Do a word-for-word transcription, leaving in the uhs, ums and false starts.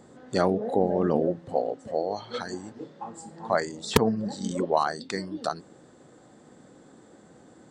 有個老婆婆喺葵涌懿懷徑等